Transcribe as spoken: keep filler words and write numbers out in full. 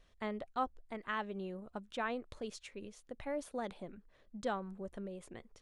and up an avenue of giant place trees the Paris led him, dumb with amazement.